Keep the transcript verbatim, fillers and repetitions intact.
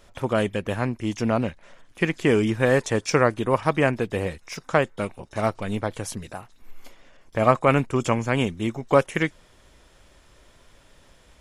투가입에 대한 비준안을 튀르키 의회에 제출하기로 합의한 데 대해 축하했다고 백악관이 밝혔습니다. 백악관은 두 정상이 미국과 튀르키